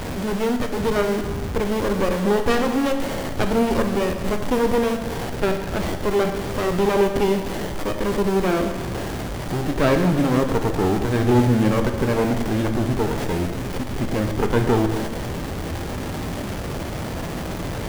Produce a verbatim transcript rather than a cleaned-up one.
hodin, tak udělám první odběr hnuté hodiny a druhý odběr zadky hodiny, tak až podle dynamiky se rozhoduju dál. Co se týká jednohodinového protokolu, takže jak bylo zmíněno, tak ten je velmi složitý na použitou osej. Týkám pro každou